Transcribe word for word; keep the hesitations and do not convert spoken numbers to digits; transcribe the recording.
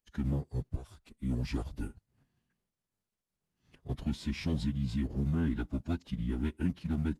qu'un parc et un jardin. Entre ces Champs-Élysées roumains et la popote, il y avait un kilomètre